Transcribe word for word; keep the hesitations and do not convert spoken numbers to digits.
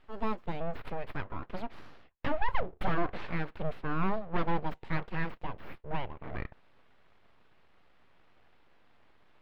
other things, for example, because I really don't have control whether this podcast gets read or not.